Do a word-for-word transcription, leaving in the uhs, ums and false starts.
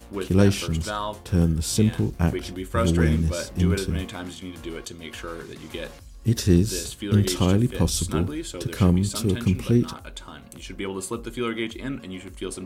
Calculations turn the simple act of awareness into. It is entirely possible to come to a complete. You should be able to slip the feeler gauge in, and you should feel some